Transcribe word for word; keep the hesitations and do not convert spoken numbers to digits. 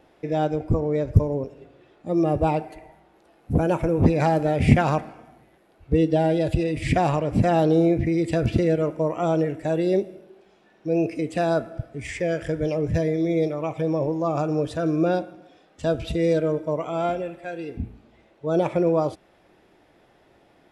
إذا ذكروا يذكرون. أما بعد، فنحن في هذا الشهر بداية الشهر الثاني في تفسير القرآن الكريم من كتاب الشيخ ابن عثيمين رحمه الله المسمى تفسير القرآن الكريم، ونحن